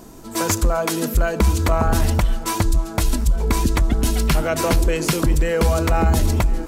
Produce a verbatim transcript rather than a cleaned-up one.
First class, we fly to Dubai. I got dog face, so we day one line.